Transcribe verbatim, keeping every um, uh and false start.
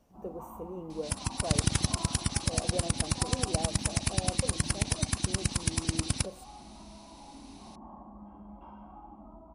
tutte queste lingue, poi eh, ovviamente anche l'inglese, e comunque